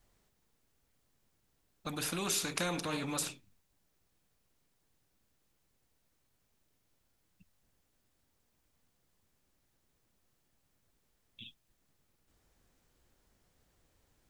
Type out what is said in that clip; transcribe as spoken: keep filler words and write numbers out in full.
طب الفلوس كام طيب مثلا؟